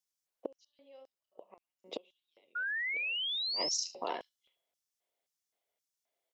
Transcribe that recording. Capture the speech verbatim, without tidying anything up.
因为我还就是演员里面我还蛮喜欢